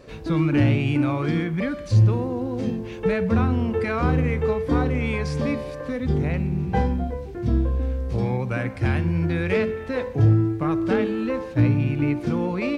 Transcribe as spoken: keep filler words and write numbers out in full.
Som rein og ubrukt står, med blanke ark og fargestifter til. Og der kan du rette opp at alle feil ifra i